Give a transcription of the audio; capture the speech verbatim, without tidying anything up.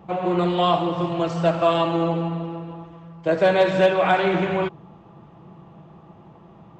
ربنا الله ثم استقاموا تتنزل عليهم